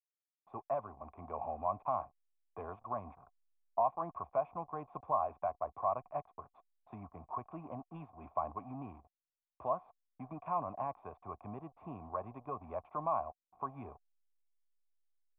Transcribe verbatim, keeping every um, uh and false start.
so everyone can go home on time. There's Grainger, offering professional-grade supplies backed by product experts, so you can quickly and easily find what you need. Plus, you can count on access to a committed team ready to go the extra mile for you.